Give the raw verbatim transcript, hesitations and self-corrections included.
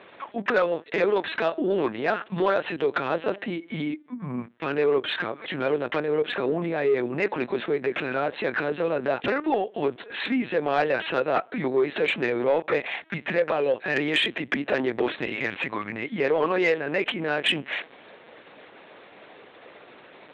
Upravo Europska unija mora se dokazati i paneuropska, međunarodna paneuropska unija je u nekoliko svojih deklaracija kazala da prvo od svih zemalja sada jugoistočne Europe bi trebalo riješiti pitanje Bosne i Hercegovine, jer ono je na neki način